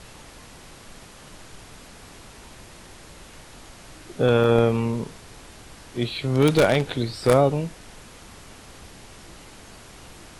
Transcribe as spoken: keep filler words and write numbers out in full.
Ähm, ich würde eigentlich sagen,